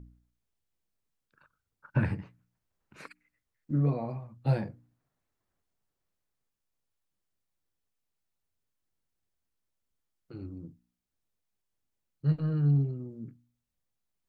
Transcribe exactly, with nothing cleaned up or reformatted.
はい。うわー、はい。うん。うーん。